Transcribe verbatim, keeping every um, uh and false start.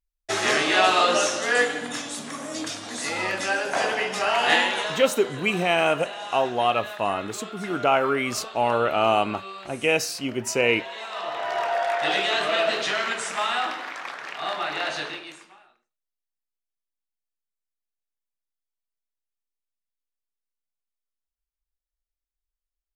Just that we have a lot of fun. The Superhero Diaries are, um, I guess you could say... Did you guys make the German smile? Oh my gosh, I think you smiled.